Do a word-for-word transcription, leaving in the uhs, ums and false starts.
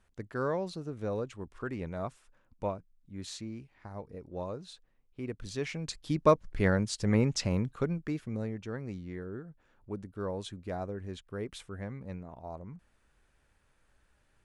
The girls of the village were pretty enough, but you see how it was. He'd a position to keep up appearance, to maintain, couldn't be familiar during the year with the girls who gathered his grapes for him in the autumn.